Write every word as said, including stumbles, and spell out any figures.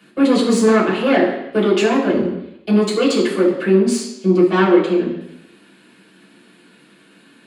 But it was not a hare, but a dragon, and it waited for the prince and devoured him.